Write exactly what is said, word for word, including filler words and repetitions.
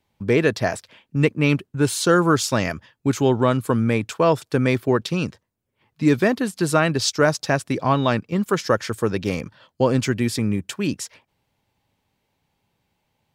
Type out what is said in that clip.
beta test nicknamed the Server Slam, which will run from May twelfth to May fourteenth. The event is designed to stress test the online infrastructure for the game while introducing new tweaks